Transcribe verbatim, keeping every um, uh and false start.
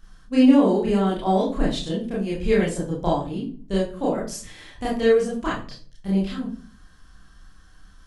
We know beyond all question from the appearance of the body, the corpse, that there was a fight, an encounter.